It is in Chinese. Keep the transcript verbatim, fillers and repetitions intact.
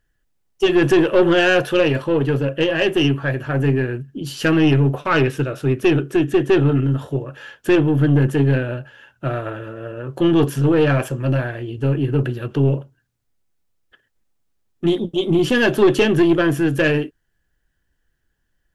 这个这个 OpenAI 出来以后，就是 A I 这一块，它这个相当于以后跨越式了，所以这这这这部分的火，这部分的这个呃工作职位啊什么的也都也都比较多。你你你现在做兼职一般是在